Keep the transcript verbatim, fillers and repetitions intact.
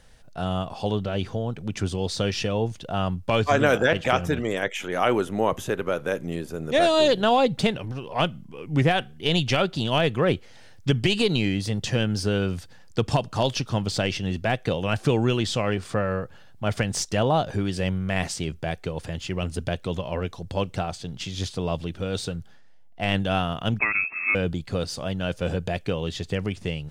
uh, Holiday Haunt, which was also shelved. Um, both. I know that gutted me. Actually, I was more upset about that news than the. Yeah, I, no, I tend. I without any joking, I agree. The bigger news in terms of the pop culture conversation is Batgirl, and I feel really sorry for my friend Stella, who is a massive Batgirl fan. She runs the Batgirl to Oracle podcast, and she's just a lovely person. And uh, I'm her because I know for her Batgirl is just everything.